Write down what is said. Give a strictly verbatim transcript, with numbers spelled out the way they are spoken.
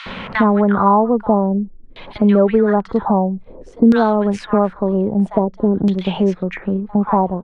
Now when all were gone, and nobody left at home, Cinderella went sorrowfully and sat down under the hazel tree and cried out.